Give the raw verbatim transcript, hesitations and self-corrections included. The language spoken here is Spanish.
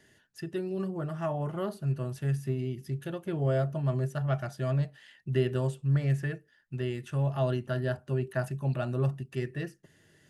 Sí tengo unos buenos ahorros, entonces sí, sí creo que voy a tomarme esas vacaciones de dos meses. De hecho, ahorita ya estoy casi comprando los tiquetes.